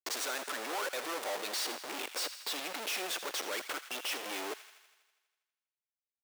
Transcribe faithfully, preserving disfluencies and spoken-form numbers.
designed for your ever-evolving sleep needs, so you can choose what's right for each of you